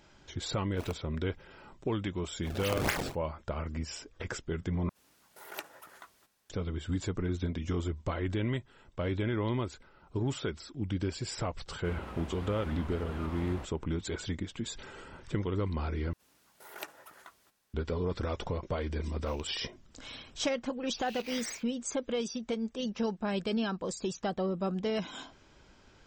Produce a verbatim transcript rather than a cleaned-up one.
სამი ათასამდე პოლიტიკოსი და სხვა დარგის ექსპერტი შტატების ვიცე-პრეზიდენტი ჯოზეფ ბაიდენი, ბაიდენი, რომელმაც რუსეთს უდიდესი საფრთხე უწოდა ლიბერალური მსოფლიო წესრიგისთვის. ჩემი კოლეგა მარია დეტალურად რა თქვა ბაიდენმა დაოსში. შეერთებული შტატების ვიცე-პრეზიდენტი ჯო ბაიდენი ამ პოსტის დატოვებამდე